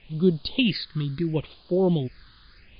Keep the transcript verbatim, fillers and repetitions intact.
Good taste may do what formal